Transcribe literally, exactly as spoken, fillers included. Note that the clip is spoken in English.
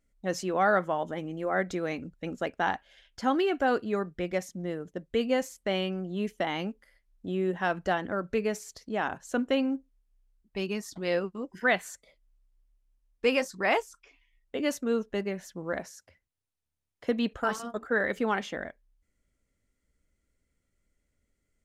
because you are evolving and you are doing things like that. Tell me about your biggest move, the biggest thing you think you have done, or biggest, yeah, something. Biggest move. Risk. Biggest risk? Biggest move, biggest risk. Could be personal, um, career, if you want to share it.